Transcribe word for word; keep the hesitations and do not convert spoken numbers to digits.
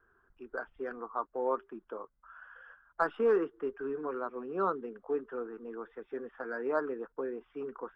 y hacían los aportes y todo. Ayer este, tuvimos la reunión de encuentro de negociaciones salariales después de cinco